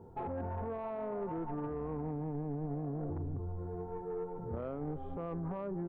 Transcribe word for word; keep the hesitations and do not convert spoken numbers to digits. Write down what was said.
a crowded room, and somehow you